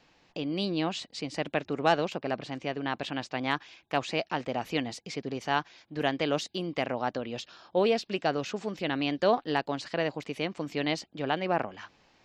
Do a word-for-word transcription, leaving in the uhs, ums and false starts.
en niños sin ser perturbados o que la presencia de una persona extraña cause alteraciones y se utiliza durante los interrogatorios. Hoy ha explicado su funcionamiento la consejera de Justicia en funciones, Yolanda Ibarrola.